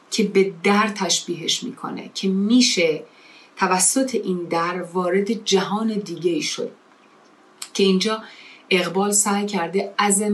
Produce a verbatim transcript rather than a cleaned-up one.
که به در تشبیهش میکنه که میشه توسط این در وارد جهان دیگه ای شد، که اینجا اقبال سعی کرده عظمت